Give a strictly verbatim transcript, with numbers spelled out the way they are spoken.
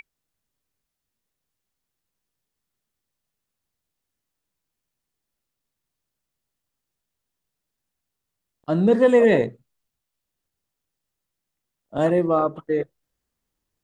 अंदर चले गए? अरे बाप रे।